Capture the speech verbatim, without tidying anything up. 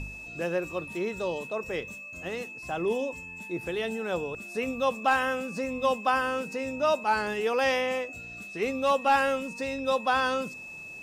Desde el Cortijito, Torpe, ¿eh? Salud y feliz año nuevo. Single band, single band, single band, y olé. Single band, single band.